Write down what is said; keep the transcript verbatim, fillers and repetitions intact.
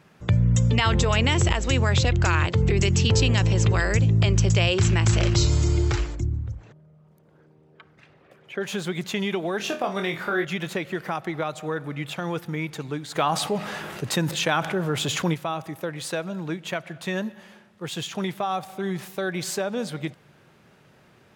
Now join us as we worship God through the teaching of His Word in today's message. Church, as we continue to worship, I'm going to encourage you to take your copy of God's Word. Would you turn with me to Luke's Gospel, the tenth chapter, verses twenty-five through thirty-seven. Luke chapter ten, verses twenty-five through thirty-seven. As we get